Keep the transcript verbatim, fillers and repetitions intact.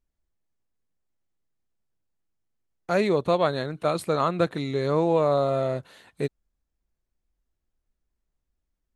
ايوه طبعا، يعني انت اصلا عندك اللي هو